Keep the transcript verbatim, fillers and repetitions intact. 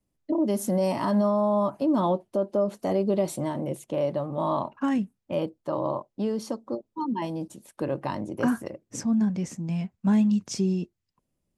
そうですね。あの、今、夫と二人暮らしなんですけれども、はい。えっと、夕食は毎日作る感じであ、す。そうなんですね。毎日。